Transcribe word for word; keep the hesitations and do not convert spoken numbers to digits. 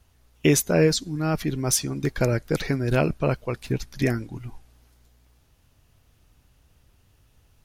Esta es una afirmación de carácter general para cualquier triángulo.